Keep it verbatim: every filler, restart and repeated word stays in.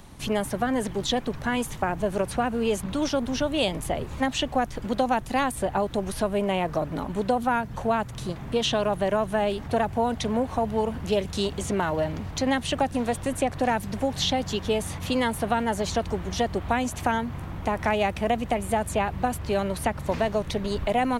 Finansowane z budżetu państwa we Wrocławiu jest dużo, dużo więcej. Na przykład budowa trasy autobusowej na Jagodno, budowa kładki pieszo-rowerowej, która połączy Muchobór Wielki z Małym. Czy na przykład inwestycja, która w dwóch trzecich jest finansowana ze środków budżetu państwa, taka jak rewitalizacja bastionu sakwowego, czyli remont